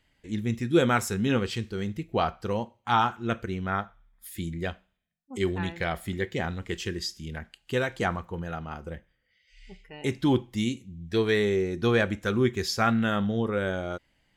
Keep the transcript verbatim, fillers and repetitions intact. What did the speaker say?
Il ventidue marzo del millenovecentoventiquattro ha la prima figlia, okay. e unica figlia che hanno, che è Celestina, che la chiama come la madre. Okay. E tutti, dove, dove abita lui, che San Moore